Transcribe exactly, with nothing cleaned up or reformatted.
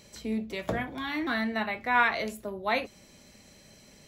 two different ones. One that I got is the white.